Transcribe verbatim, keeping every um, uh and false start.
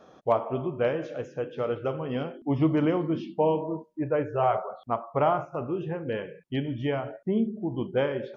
quatro do dez, às sete horas da manhã, o Jubileu dos Povos e das Águas, na Praça dos Remédios. E no dia cinco do dez,